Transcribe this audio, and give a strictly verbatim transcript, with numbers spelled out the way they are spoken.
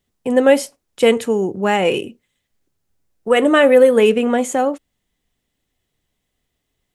in the most gentle way, when am I really leaving myself?